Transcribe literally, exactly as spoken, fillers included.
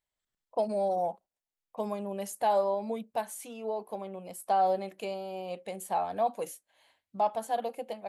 como, como en un estado muy pasivo, como en un estado en el que pensaba, no, pues va a pasar lo que tenga